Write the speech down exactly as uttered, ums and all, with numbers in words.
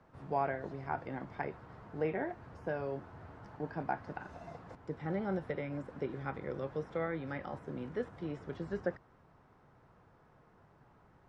water we have in our pipe later, so we'll come back to that. Depending on the fittings that you have at your local store, you might also need this piece, which is just a